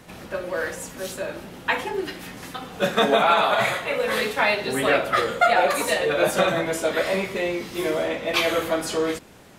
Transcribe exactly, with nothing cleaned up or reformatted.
the worst for some. I can't believe I forgot. Wow. I literally tried to just we like. Got through it. Yeah, that's, we did. Yeah, that's something this up. But anything, you know, any other fun stories?